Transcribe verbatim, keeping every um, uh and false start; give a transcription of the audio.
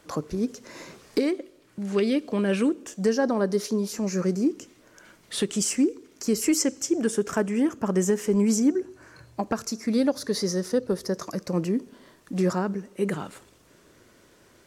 tropiques. Et vous voyez qu'on ajoute déjà dans la définition juridique ce qui suit, qui est susceptible de se traduire par des effets nuisibles, en particulier lorsque ces effets peuvent être étendus, durables et graves.